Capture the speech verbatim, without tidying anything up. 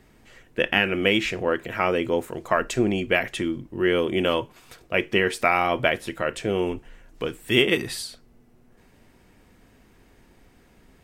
the animation work and how they go from cartoony back to real, you know, like their style back to cartoon. But this,